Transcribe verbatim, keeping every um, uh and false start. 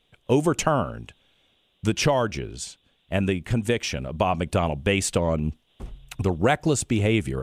overturned the charges and the conviction of Bob McDonnell based on the reckless behavior